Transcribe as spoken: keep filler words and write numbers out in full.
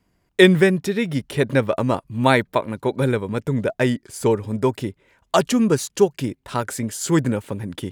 ꯏꯟꯚꯦꯟꯇꯔꯤꯒꯤ ꯈꯦꯠꯅꯕ ꯑꯃ ꯃꯥꯏ ꯄꯥꯛꯅ ꯀꯣꯛꯍꯜꯂꯕ ꯃꯇꯨꯡꯗ ꯑꯩ ꯁꯣꯔ ꯍꯣꯟꯗꯣꯛꯈꯤ꯫ ꯑꯆꯨꯝꯕ ꯁ꯭ꯇꯣꯛꯀꯤ ꯊꯥꯛꯁꯤꯡ ꯁꯣꯏꯗꯅ ꯐꯪꯍꯟꯈꯤ꯫